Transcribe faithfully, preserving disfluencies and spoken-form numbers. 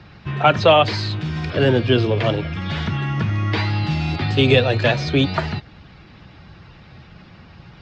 hot sauce, and then a drizzle of honey. So you get like that sweet